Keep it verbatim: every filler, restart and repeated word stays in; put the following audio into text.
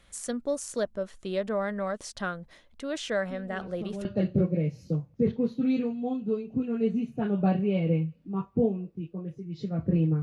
simple slip of Theodora North's tongue to assure him that Lady Theodora... il progresso, per costruire un mondo in cui non esistano barriere, ma ponti, come si diceva prima.